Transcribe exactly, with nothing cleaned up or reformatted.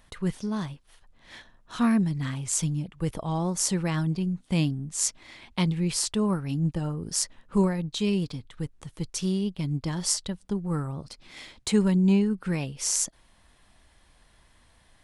with life, harmonizing it with all surrounding things and restoring those who are jaded with the fatigue and dust of the world to a new grace.